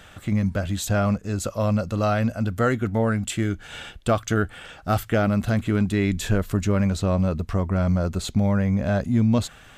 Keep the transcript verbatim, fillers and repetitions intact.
in Bettystown is on the line, and a very good morning to you, Doctor Afghan, and thank you indeed uh, for joining us on uh, the programme uh, this morning. Uh, you must